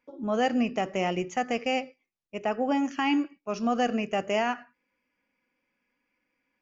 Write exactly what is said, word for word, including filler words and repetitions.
modernitatea litzateke eta Guggenheim postmodernitatea